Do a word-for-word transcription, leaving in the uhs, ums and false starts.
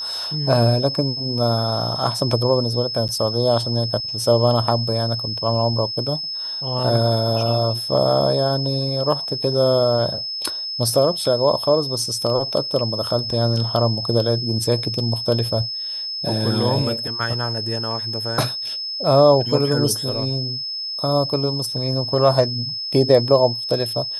مم. آه لكن آه أحسن تجربة بالنسبة لي كانت السعودية، عشان هي كانت لسبب أنا حابه، يعني كنت بعمل عمرة وكده. اه، ما شاء آه الله. فيعني رحت كده، ما استغربتش الأجواء خالص، بس استغربت أكتر لما دخلت يعني الحرم وكده، لقيت جنسيات كتير مختلفة. وكلهم آه, متجمعين على ديانة واحدة، فاهم؟ آه الحوار وكل دول حلو بصراحة. مسلمين. آه كل دول مسلمين، وكل واحد بيدعي بلغة مختلفة.